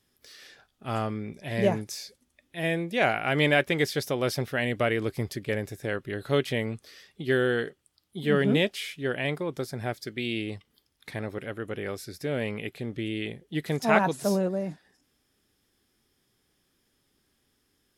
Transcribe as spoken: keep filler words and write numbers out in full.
Um, and, yeah. and yeah, I mean, I think it's just a lesson for anybody looking to get into therapy or coaching. Your, your mm-hmm. niche, your angle doesn't have to be kind of what everybody else is doing. It can be, you can tackle. Oh, absolutely.